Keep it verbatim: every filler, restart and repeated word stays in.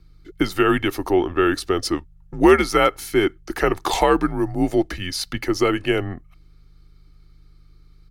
is very difficult and very expensive. Where does that fit, the kind of carbon removal piece? Because that, again,